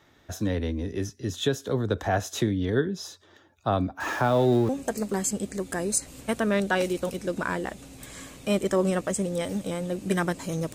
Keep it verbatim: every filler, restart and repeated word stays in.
fascinating is is just over the past two years um how tatlong klaseng itlog, guys. Eto, meron tayo ditong itlog maalat. And ito, huwag niyo na pansinin yan. Ayan, binabantayan niya